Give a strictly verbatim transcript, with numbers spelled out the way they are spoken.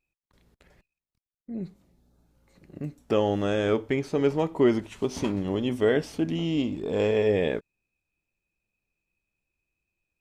Então, né, eu penso a mesma coisa, que tipo assim, o universo ele é